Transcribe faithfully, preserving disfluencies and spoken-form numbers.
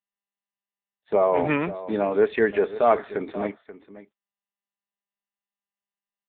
So, mm-hmm. you know, this year just sucks. And to make, and to make